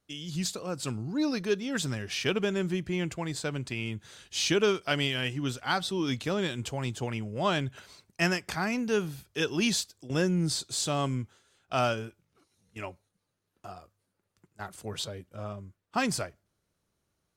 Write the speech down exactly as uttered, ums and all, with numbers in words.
he still had some really good years in there. Should have been M V P in twenty seventeen. Should have, I mean, uh, he was absolutely killing it in twenty twenty-one. And that kind of at least lends some, uh, you know, uh, not foresight, um, hindsight